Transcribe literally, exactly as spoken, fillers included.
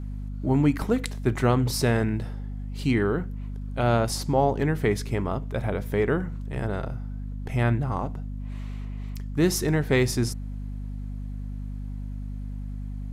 When we clicked the drum send here, a small interface came up that had a fader and a pan knob. This interface is